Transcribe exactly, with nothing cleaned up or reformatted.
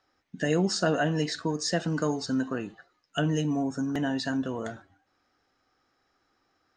They also only scored seven goals in the group, only more than Minnows Andorra.